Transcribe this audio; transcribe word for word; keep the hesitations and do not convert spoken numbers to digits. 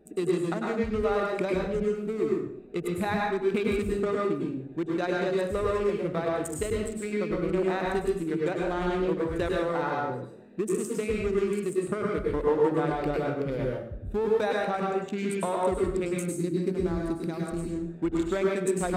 is an underutilized gut-healing food. It's packed with casein protein, which digests slowly and provides a steady stream of amino acids to your gut lining over several hours. This sustained release is perfect for overnight gut repair. Full-fat cottage cheese also contains significant amounts of calcium, which strengthens